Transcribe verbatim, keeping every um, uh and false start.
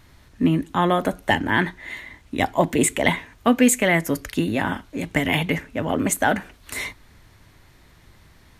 niin aloita tänään ja opiskele. Opiskele ja tutki ja, ja perehdy ja valmistaudu.